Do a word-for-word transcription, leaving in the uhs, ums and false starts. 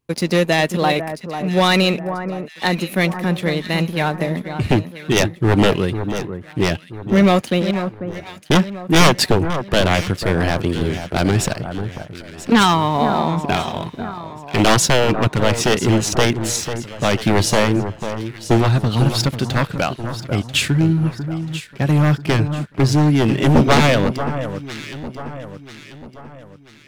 to do that, like one in a different country than the other. Yeah, remotely. Yeah. Remotely. Yeah, no, it's cool, but I prefer having you by my side. No. No. And also, with Alexia in the States, like you were saying, we will have a lot of stuff to talk about. A true Carioca Brazilian in the wild.